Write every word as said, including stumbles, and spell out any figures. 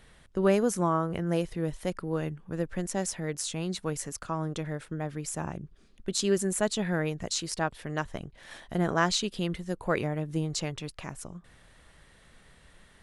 The way was long and lay through a thick wood, where the princess heard strange voices calling to her from every side. But she was in such a hurry that she stopped for nothing, and at last she came to the courtyard of the enchanter's castle.